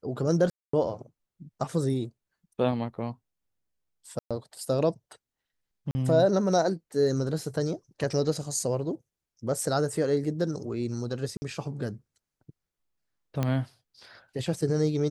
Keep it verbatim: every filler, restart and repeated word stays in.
وكمان درس قراءة، احفظ ايه؟ فاهمك اه. فكنت استغربت. مم. فلما نقلت مدرسة تانية، كانت مدرسة خاصة برضه، بس العدد فيها قليل جدا والمدرسين بيشرحوا بجد. تمام. اكتشفت ان انا يجي